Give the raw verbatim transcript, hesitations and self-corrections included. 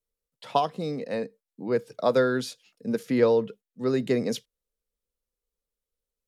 talking with others in the field, really getting inspiration